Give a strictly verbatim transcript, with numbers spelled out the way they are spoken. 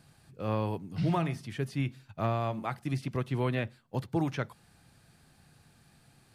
humanisti, všetci aktivisti proti vojne odporúčajú